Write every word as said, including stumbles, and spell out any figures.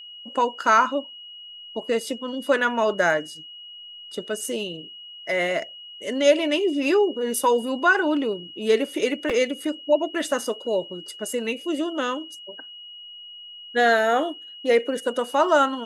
culpar o carro, porque, tipo, não foi na maldade. Tipo assim, é, nele nem viu, ele só ouviu o barulho. E ele, fi- ele, pre- ele ficou para prestar socorro. Tipo assim, nem fugiu, não. Não. E aí, por isso que eu tô falando.